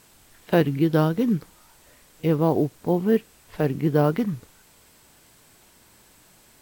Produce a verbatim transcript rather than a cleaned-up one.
Førgedagen. Jeg var oppover førgedagen.